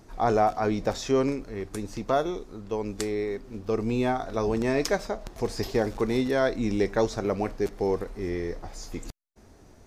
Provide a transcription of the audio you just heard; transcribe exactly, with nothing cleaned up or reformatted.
a la habitación eh, principal donde dormía la dueña de casa, forcejean con ella y le causan la muerte por eh, asfixia.